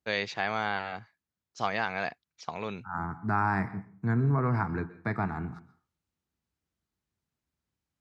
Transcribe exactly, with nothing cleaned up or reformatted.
เคยใช้มาสองอย่างนั่นแหละสองรุ่นอ่าได้งั้นวาโลถามลึกไปกว่านั้น